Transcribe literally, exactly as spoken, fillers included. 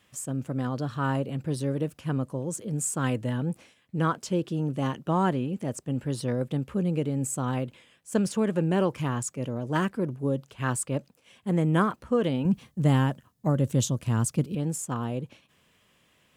some formaldehyde and preservative chemicals inside them, not taking that body that's been preserved and putting it inside some sort of a metal casket or a lacquered wood casket, and then not putting that artificial casket inside.